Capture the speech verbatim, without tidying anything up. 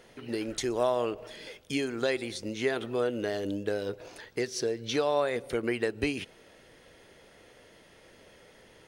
Good evening to all you ladies and gentlemen, and uh, it's a joy for me to be here.